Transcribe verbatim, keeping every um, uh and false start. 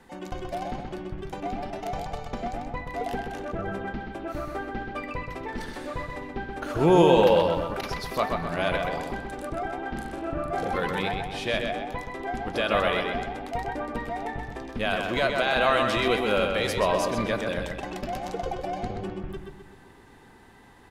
Cool. This is fucking radical. You heard me? Shit. We're dead already. Yeah, we got bad R N G with the baseballs. Couldn't get there.